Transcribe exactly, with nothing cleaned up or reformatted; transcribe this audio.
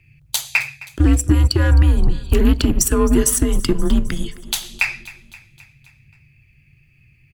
Pulezidenti Amin yaleeta ebisabo bya ssente mu Libya.